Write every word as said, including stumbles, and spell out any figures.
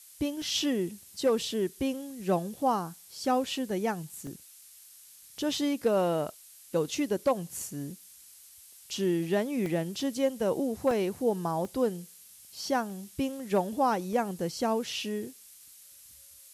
冰释就是冰融化消失的样子，这是一个有趣的动词，指人与人之间的误会或矛盾像冰融化一样的消失。